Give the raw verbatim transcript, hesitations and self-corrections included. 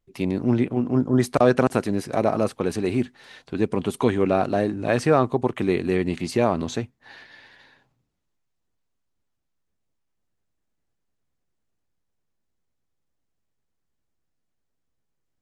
tiene un, li- un- un- un listado de transacciones a, la- a las cuales elegir. Entonces de pronto escogió la, la, de la de ese banco porque le, le beneficiaba, no sé.